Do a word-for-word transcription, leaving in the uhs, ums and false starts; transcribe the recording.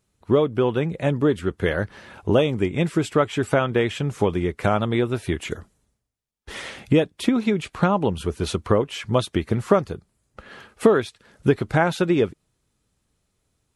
road building, and bridge repair, laying the infrastructure foundation for the economy of the future. Yet two huge problems with this approach must be confronted. First, the capacity of